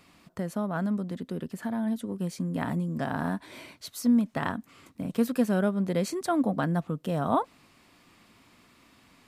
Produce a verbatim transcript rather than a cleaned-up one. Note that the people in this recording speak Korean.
같아서 많은 분들이 또 이렇게 사랑을 해주고 계신 게 아닌가 싶습니다. 네, 계속해서 여러분들의 신청곡 만나볼게요.